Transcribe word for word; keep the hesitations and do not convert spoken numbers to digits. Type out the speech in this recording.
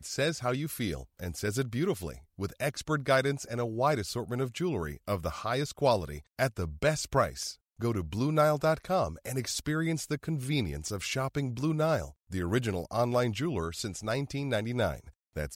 says how you feel and says it beautifully with expert guidance and a wide assortment of jewelry of the highest quality at the best price. Go to Blue Nile dot com and experience the convenience of shopping Blue Nile, the original online jeweler since nineteen ninety-nine. That's